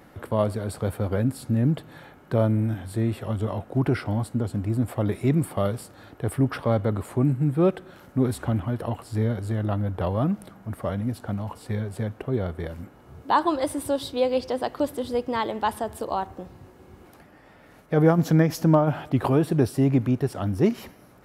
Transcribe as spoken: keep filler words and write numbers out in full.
quasi als Referenz nimmt, dann sehe ich also auch gute Chancen, dass in diesem Falle ebenfalls der Flugschreiber gefunden wird. Nur es kann halt auch sehr, sehr lange dauern und vor allen Dingen es kann auch sehr, sehr teuer werden. Warum ist es so schwierig, das akustische Signal im Wasser zu orten? Ja, wir haben zunächst einmal die Größe des Seegebietes an sich.